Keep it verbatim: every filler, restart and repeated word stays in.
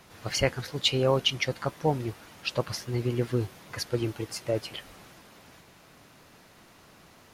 Во всяком случае, я очень четко помню, что постановили вы, господин Председатель.